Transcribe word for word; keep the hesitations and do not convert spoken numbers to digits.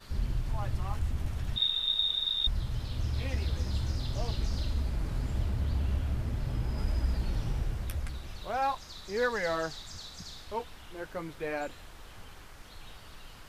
Lights off. Anyways, okay. Well, here we are. Oh, there comes Dad.